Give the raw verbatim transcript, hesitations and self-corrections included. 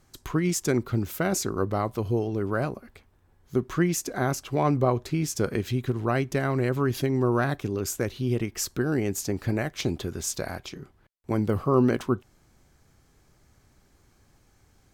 priest and confessor about the holy relic. The priest asked Juan Bautista if he could write down everything miraculous that he had experienced in connection to the statue. When the hermit returned,